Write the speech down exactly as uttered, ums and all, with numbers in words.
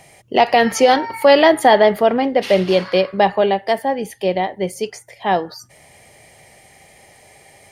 La canción fue lanzada en forma independiente bajo la casa disquera The Sixth House.